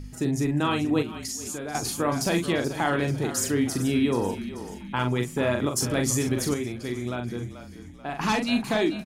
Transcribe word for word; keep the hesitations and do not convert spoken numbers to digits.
in nine weeks. So that's from Tokyo at the Paralympics through to New York, and with uh, lots of places in between, including London. Uh, how do you cope